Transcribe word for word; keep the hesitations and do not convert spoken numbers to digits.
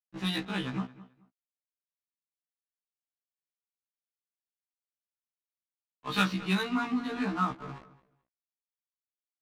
Trayectoria, ¿no? O sea, si tienen más mundiales ganados, pero